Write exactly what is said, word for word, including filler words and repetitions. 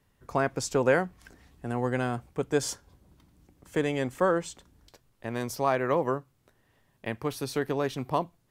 Clamp is still there, and then we're gonna put this fitting in first and then slide it over and push the circulation pump